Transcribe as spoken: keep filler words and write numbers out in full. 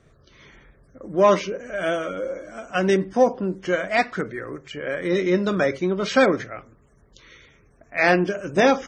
was uh, an important uh, attribute uh, in the making of a soldier. And therefore